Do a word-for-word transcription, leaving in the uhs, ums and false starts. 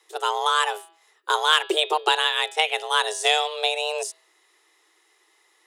with a lot of, a lot of people, but I, I take a lot of Zoom meetings.